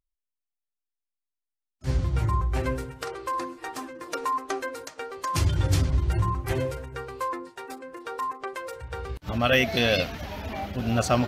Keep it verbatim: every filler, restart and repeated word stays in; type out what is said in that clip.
हमारा एक नशा